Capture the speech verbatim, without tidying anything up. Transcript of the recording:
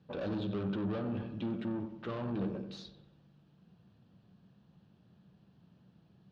eligible to run due to term limits.